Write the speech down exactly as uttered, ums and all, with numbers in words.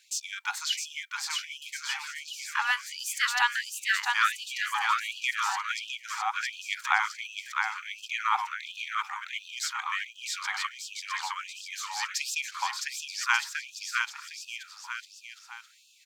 Das ist viel, das ist viel. Aber sie ist der Stand, ist der Stand, ist die Stand.